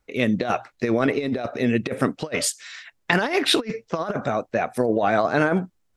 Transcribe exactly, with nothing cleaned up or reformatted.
end up. They want to end up in a different place. And I actually thought about that for a while, and I'm